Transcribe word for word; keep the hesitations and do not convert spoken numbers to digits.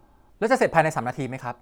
แล้วจะเสร็จภายในสามนาทีไหมครับ